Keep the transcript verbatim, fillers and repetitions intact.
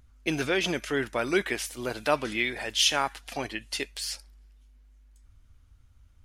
In the version approved by Lucas, the letter W had sharp, pointed tips.